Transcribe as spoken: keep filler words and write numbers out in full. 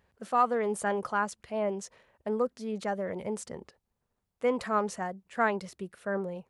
The father and son clasped hands and looked at each other an instant. Then Tom said, trying to speak firmly,